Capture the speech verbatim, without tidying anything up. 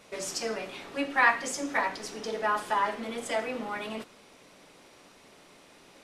To it. We practiced and practiced. We did about five minutes every morning. And